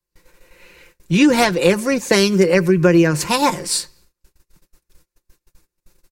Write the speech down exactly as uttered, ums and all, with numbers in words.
You have everything that everybody else has.